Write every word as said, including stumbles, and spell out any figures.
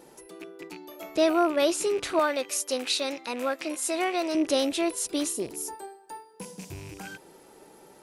They were racing toward extinction and were considered an endangered species.